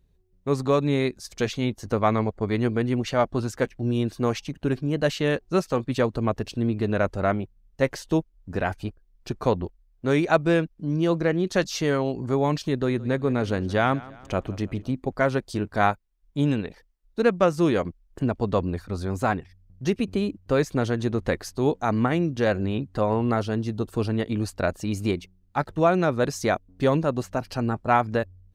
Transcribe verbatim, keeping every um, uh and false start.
no zgodnie z wcześniej cytowaną odpowiedzią będzie musiała pozyskać umiejętności, których nie da się zastąpić automatycznymi generatorami tekstu, grafik czy kodu. No i aby nie ograniczać się wyłącznie do jednego narzędzia, ChatGPT pokaże kilka innych, które bazują na podobnych rozwiązaniach. G P T to jest narzędzie do tekstu, a Midjourney to narzędzie do tworzenia ilustracji i zdjęć. Aktualna wersja piąta dostarcza naprawdę